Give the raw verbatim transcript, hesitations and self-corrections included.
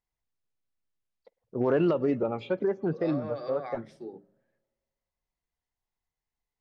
غوريلا بيضاء، انا مش فاكر اسم الفيلم بس اه هو اه كان. عارفه.